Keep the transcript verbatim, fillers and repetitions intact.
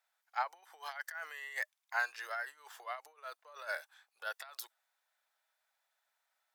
Aboƒoha kami Andrew Ayew ƒo abo le kpɔ le gbetadu